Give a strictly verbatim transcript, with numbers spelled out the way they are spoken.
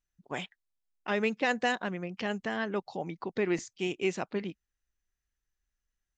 Bueno, a mí me encanta, a mí me encanta lo cómico, pero es que esa película